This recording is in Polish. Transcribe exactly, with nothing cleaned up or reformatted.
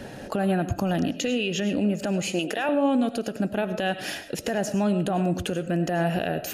pokolenia na pokolenie. Czyli jeżeli u mnie w domu się nie grało, no to tak naprawdę teraz w moim domu, który będę